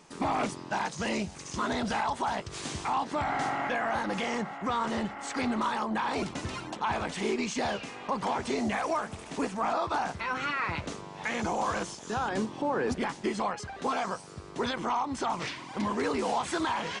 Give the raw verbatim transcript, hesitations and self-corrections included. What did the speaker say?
Buzz, that's me. My name's Alfred. Alfred! There I am again, running, screaming my own name. I have a T V show on Cartoon Network with Robo. Oh, hi. And Horace. Yeah, I'm Horace. Yeah, he's Horace. Whatever. We're the problem solvers, and we're really awesome at it.